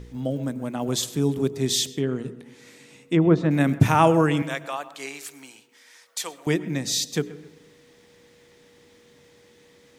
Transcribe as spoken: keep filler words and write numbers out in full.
moment when I was filled with His Spirit. It was an empowering that God gave me to witness, to